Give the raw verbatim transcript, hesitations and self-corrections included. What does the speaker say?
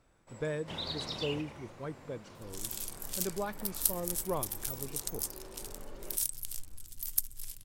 The bed was clothed with white bedclothes, and a black and scarlet rug covered the foot.